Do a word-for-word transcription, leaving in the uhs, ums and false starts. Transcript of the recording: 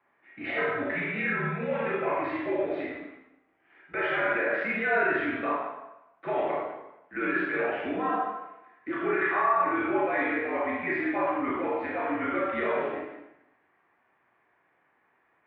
Il faut qu'il y ait le moins de participants possible. باش هكذاك s'il y a un résultat contre le l'espérance roumain, يقول لك ah le vote a été trafiqué, c'est pas tout le vote, c'est pas tout le peuple qui a voté.